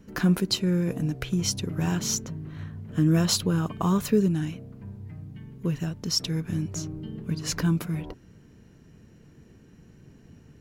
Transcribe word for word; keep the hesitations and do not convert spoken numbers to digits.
comfort her and the peace to rest, and rest well all through the night without disturbance or discomfort.